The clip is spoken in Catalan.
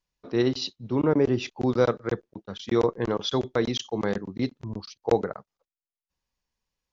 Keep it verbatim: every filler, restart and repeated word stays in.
Gaudeix d'una merescuda reputació en el seu país com a erudit musicògraf.